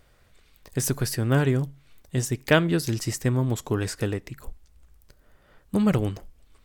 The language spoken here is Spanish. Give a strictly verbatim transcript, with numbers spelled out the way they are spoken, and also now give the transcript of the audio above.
Este cuestionario es de cambios del sistema musculoesquelético. Número uno.